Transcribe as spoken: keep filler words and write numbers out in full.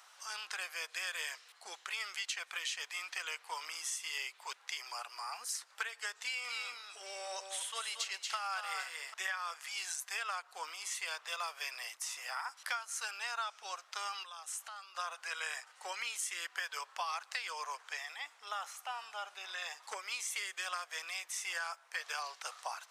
întrevedere cu prim-vicepreședintele Comisiei, cu Timmermans. Pregătim o solicitare de aviz de la Comisia de la Veneția ca să ne raportăm la standardele Comisiei pe de o parte europene, la standardele Comisiei de la Veneția pe de altă parte.